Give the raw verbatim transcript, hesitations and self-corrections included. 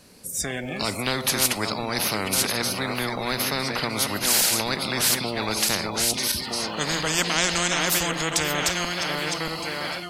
I've noticed with iPhones, every new iPhone comes with slightly smaller text.